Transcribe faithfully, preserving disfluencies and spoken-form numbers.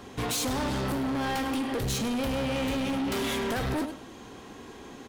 Siya kung mati pa